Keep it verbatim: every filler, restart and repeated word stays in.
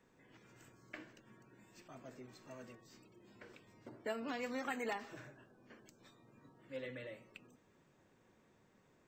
Si Papa Tims, Papa Tims. Tawag mo yung kanila. Melay, melay.